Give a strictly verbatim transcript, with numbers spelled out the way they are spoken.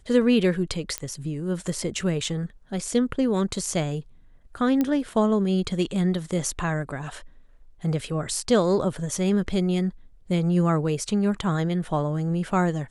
To the reader who takes this view of the situation, I simply want to say, kindly follow me to the end of this paragraph, and if you are still of the same opinion, then you are wasting your time in following me farther.